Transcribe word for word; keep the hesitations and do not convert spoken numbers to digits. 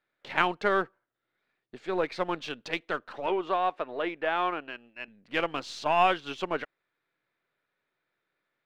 counter. You feel like someone should take their clothes off and lay down and, and, and get a massage. There's so much